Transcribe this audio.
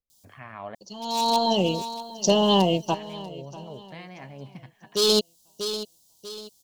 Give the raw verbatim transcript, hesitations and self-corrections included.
ข่าว อะไร ใช่ ใช่ ค่ะ สนุกแน่เนี่ย อะไร เงี้ย จริง จริง จริง